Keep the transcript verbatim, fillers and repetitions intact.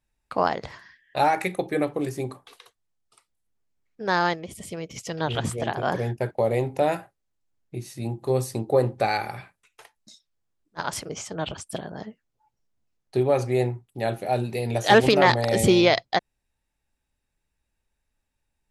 ¿Cuál? Ah, que copió Napoli cinco. No, en esta sí metiste una veinte, arrastrada. treinta, cuarenta y cinco, cincuenta. No, sí metiste una arrastrada. eh. Tú ibas bien. Y al- al- en la Al segunda final, sí, me... a-